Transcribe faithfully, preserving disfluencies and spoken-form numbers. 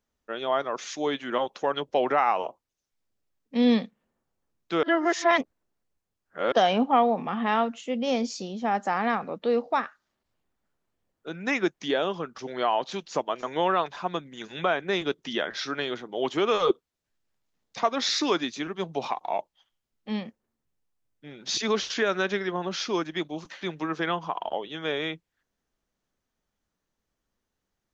人要挨那儿说一句，然后突然就爆炸了。嗯，对，是不是？哎，等一会儿我们还要去练习一下咱俩的对话。呃，那个点很重要，就怎么能够让他们明白那个点是那个什么？我觉得它的设计其实并不好。嗯嗯，西河试验在这个地方的设计并不并不是非常好，因为